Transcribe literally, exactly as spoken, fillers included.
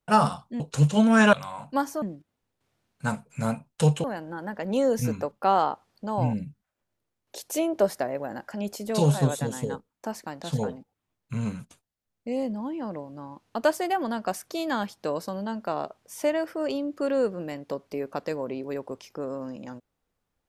ら、うん。整えられるな。まあそう、うん、なん、なん、とと、そうやんな。なんかニュースとうん、かのうん。きちんとした英語やな。日常会そうそう話じゃないな。そうそう。確かに確かそに。う。うん。えー、なんやろうな。私でもなんか好きな人、そのなんかセルフインプルーブメントっていうカテゴリーをよく聞くんやん。